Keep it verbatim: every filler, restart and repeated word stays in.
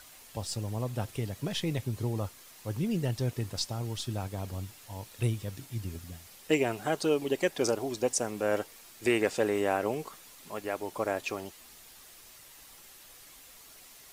Passzolom a labdát, kérlek, mesélj nekünk róla, hogy mi minden történt a Star Wars világában a régebbi időkben. Igen, hát ugye kétezer-húsz december vége felé járunk, nagyjából karácsony